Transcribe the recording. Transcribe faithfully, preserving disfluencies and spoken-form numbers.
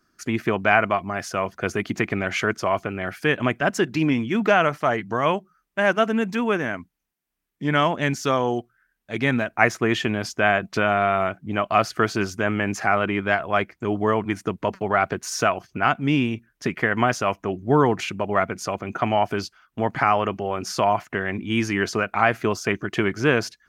me feel bad about myself because they keep taking their shirts off and they're fit. I'm like, that's a demon you gotta fight, bro. That has nothing to do with him, you know? And so, again, that isolationist, that, uh, you know, us versus them mentality, that like the world needs to bubble wrap itself, not me take care of myself. The world should bubble wrap itself and come off as more palatable and softer and easier so that I feel safer to exist.